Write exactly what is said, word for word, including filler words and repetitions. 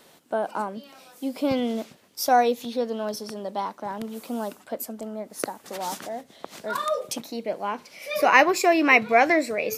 But um, you can, sorry if you hear the noises in the background, you can like put something there to stop the locker or to keep it locked. So I will show you my brother's race.